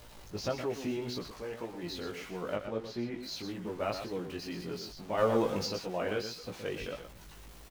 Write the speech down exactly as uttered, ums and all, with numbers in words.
The central themes of clinical research were epilepsy, cerebrovascular diseases, viral encephalitis, aphasia.